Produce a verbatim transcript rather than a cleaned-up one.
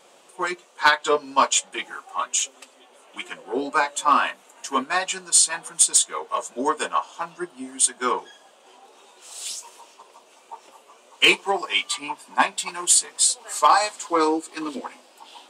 Quake packed a much bigger punch. We can roll back time to imagine the San Francisco of more than a hundred years ago. April eighteenth, nineteen oh six, five twelve in the morning.